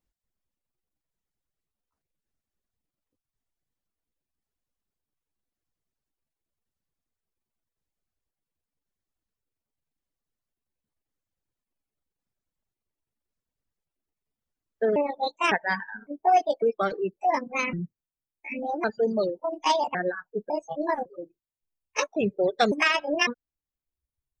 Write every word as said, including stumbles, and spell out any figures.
Ừ, thật là tôi thì tôi có ý tưởng là à, nếu mà tôi mở công ty ở Đà Lạt thì tôi sẽ mở các thành phố tầm ba đến năm